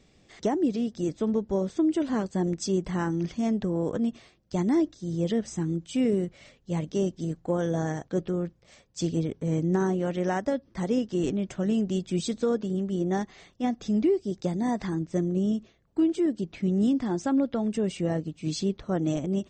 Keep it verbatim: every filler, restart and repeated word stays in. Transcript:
야미리기 좀부보 숨줄학 잠지당 렌도 아니 야나기 럽상주 야게기 꼴라 그도 지기 나 요리라도 다리기 니 톨링디 주시조디 인비나 양 팅류기 야나당 점리 군주기 튜닌당 삼로동조学校기 주시 토네 아니